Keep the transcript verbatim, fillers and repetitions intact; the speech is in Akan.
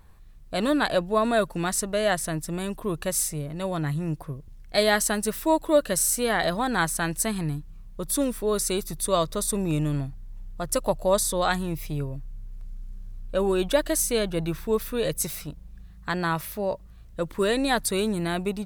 Ɛno na ɛboa ma Kumase bɛyɛ asanteman kuro kɛse ne wɔn ahenkuro. Ɛyɛ asantefoɔ kuro kɛse a ɛhɔ na Asantehene Otumfoɔ Osei Tutu a ɔtɔ so mmienu no ɔte kɔkɔɔ so ahemfie wɔ. Ɛwɔ edwa kɛse a adwadifoɔ firi atifi, anafoɔ, apuei ne atɔe nyinaa bedi